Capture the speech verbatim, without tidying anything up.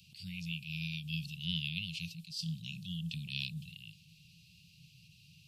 crazy guy above the line, which I think is something you go and do that.